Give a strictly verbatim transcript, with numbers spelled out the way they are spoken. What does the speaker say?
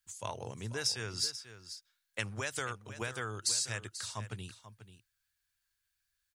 follow. I mean, this is, this is and whether, and whether, whether said company, company